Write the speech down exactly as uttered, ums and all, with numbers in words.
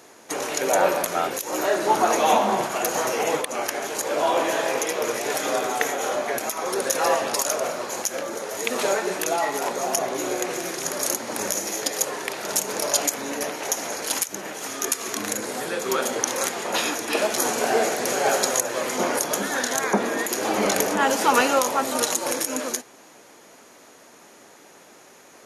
Eh, lo so, ma io faccio